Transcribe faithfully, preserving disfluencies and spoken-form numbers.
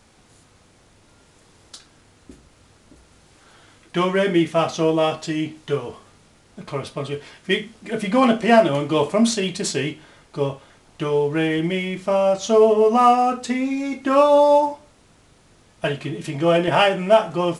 Do, re, mi, fa, sol, la, ti, do. It corresponds with. If you, if you go on a piano and go from C to C, go do, re, mi, fa, sol, la, ti, do. And you can, if you can go any higher than that, go